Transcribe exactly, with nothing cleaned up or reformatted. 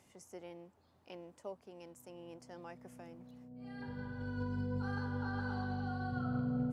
interested in, in talking and singing into a microphone.